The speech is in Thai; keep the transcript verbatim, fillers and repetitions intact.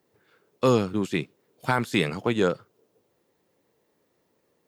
เออดูสิความเสี่ยงเขาก็เยอะ